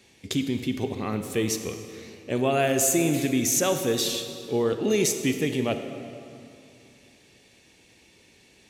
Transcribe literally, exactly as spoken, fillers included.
keeping people on Facebook. And while that has seemed to be selfish, or at least be thinking about